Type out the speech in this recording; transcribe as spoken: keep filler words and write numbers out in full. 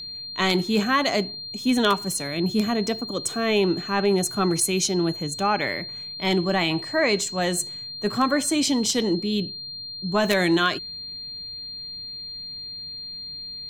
And he had a, he's an officer, and he had a difficult time having this conversation with his daughter. And what I encouraged was the conversation shouldn't be whether or not